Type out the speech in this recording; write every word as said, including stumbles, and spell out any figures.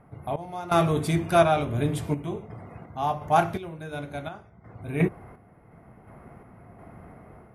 అవమానాలు చీత్కారాలు భరించుకుంటూ ఆ పార్టీలో ఉండేదానికన్నా రెండు